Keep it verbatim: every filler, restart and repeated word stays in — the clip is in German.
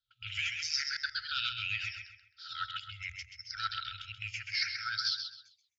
Und wem muss es am Ende wieder reparieren? Fragt Louis. Und er hat Antwort nur für die Scheiße.